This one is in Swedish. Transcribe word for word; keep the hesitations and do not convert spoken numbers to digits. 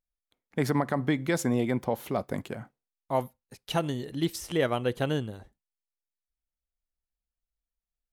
Liksom man kan bygga sin egen toffla, tänker jag. Av kanin, livslevande kaniner.